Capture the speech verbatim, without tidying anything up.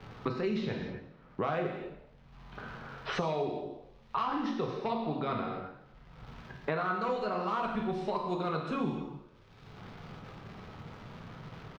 conversation, right? So I used to fuck with Gunna, and I know that a lot of people fuck with Gunna too.